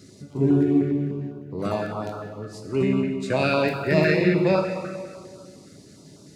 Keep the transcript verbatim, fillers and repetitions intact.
Who last reach I gave up